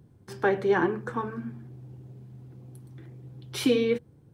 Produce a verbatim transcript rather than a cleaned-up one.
bei dir ankommen, tief